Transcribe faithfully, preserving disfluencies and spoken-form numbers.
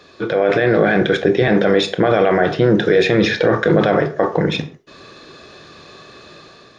puudutavad lennuühenduste tihendamist, madalamaid hindu ja senisest rohkem odavaid pakkumisi.